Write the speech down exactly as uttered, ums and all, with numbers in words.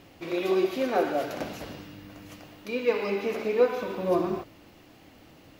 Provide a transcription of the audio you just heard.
Или уйти назад, или уйти вперед с уклоном.